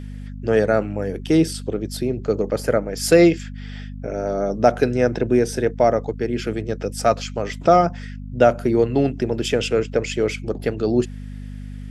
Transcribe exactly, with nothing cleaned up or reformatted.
Noi eram mai ok, supraviețuim că grupa asta era mai safe. Dacă ne trebuie să repar acoperișul, vine tățat și mă ajuta. Dacă eu nu, mă duceam și ajutam și eu și învârtem găluși.